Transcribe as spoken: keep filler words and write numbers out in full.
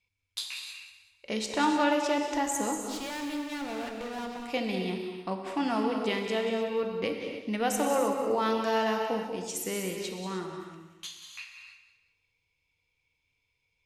Ekitongole kya Taso kiyambye nnyo abalwadde ba Mukenenya okufuna obujjanjabi obudde ne basobola okuwangaalako ekiseera ekiwanvu.